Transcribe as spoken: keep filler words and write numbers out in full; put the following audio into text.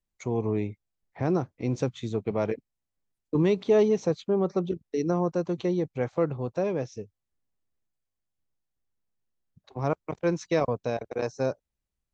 चोर हुई, है ना, इन सब चीजों के बारे में। तुम्हें क्या ये सच में मतलब जब लेना होता है तो क्या ये प्रेफर्ड होता है वैसे? तुम्हारा प्रेफरेंस क्या होता है अगर ऐसा